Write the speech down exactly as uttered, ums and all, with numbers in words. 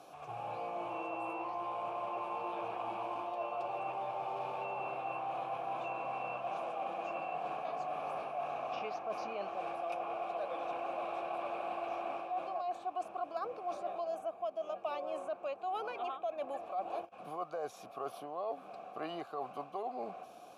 Чи з пацієнтом? Думаю, що без проблем, тому що коли заходила пані, запитувала, ніхто не був проти. В Одесі працював, приїхав додому.